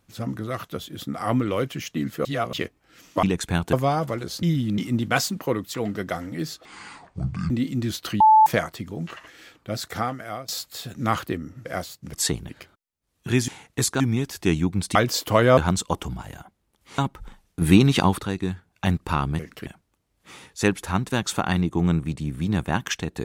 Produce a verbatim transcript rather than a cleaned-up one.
Sie haben gesagt, das ist ein arme Leute-Stil für Jahre. Experte war, weil es nie in die Massenproduktion gegangen ist und in die Industriefertigung. Das kam erst nach dem ersten Zehnig. Es resümiert der Jugendstil als teuer Hans Ottomeyer. Ab wenig Aufträge, ein paar Meldungen. Selbst Handwerksvereinigungen wie die Wiener Werkstätte